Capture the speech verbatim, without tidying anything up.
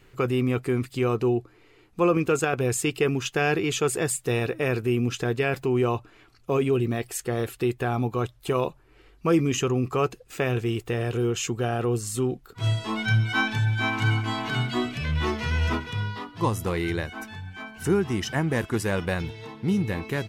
Akadémia könyvkiadó, valamint az Ábel székelymustár és az Eszter erdélyi mustár gyártója, a Jolimex Kft. Támogatja. Mai műsorunkat felvételről sugározzuk. Gazdaélet. Föld és ember közelben minden kedd